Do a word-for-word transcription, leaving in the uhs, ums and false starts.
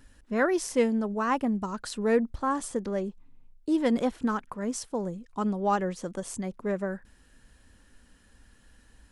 Very soon the wagon box rode placidly, even if not gracefully, on the waters of the Snake River.